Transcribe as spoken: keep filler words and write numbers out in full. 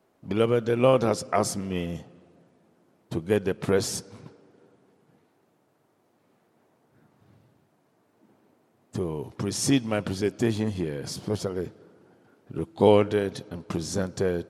Beloved, the Lord has asked me to get the press to precede my presentation here, especially recorded and presented